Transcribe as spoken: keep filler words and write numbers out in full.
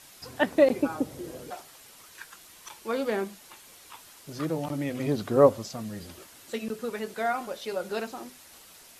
Where you been? Zito wanted me to meet his girl for some reason. So you approve of his girl, but she look good or something?